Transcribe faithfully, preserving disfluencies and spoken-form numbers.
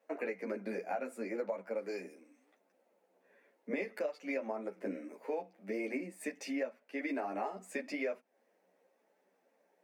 கிடைக்கும் என்று அரசு எதிர்பார்க்கிறது. மேற்கு ஆஸ்திரேலியா மாநிலத்தின் ஹோப் வேலி, சிட்டி ஆஃப் கெவினானா, சிட்டி ஆஃப்